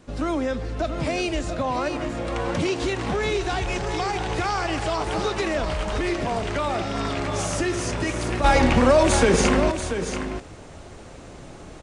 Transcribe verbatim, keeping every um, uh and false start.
Through him, the pain is gone. He can breathe. I mean, my God, it's awesome. Look at him. People of God, cystic fibrosis.